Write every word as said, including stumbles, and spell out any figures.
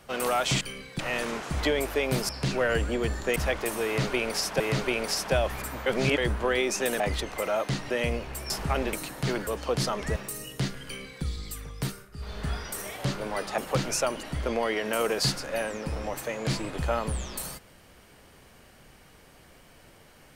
In Rush and doing things where you would think technically and being studied and being stuffed. If me very brazen and actually put up thing under you would put something. The more time putting something, the more you're noticed and the more famous you become.